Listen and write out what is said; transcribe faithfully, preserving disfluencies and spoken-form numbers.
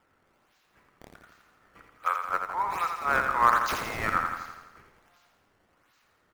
Однокомнатная квартира.